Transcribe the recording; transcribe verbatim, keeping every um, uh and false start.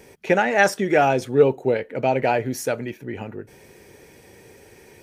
Can I ask you guys real quick about a guy who's seventy-three hundred?